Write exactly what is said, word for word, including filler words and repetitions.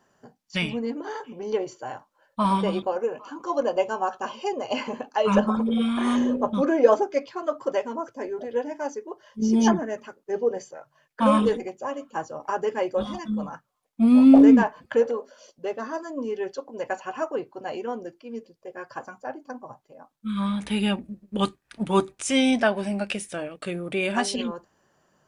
네. 주문이 막 밀려 있어요. 아, 근데 이거를 한꺼번에 내가 막 다 해내. 알죠? 아, 막 불을 여섯 개 켜놓고 내가 막 다 요리를 해가지고 시간 음, 안에 다 내보냈어요. 그럴 아, 때 되게 짜릿하죠. 아, 내가 이걸 아, 해냈구나. 어, 음, 내가 그래도 내가 하는 일을 조금 내가 잘하고 있구나. 이런 느낌이 들 때가 가장 짜릿한 것 같아요. 아, 되게 멋, 멋지다고 생각했어요. 그 요리하시는, 아니요.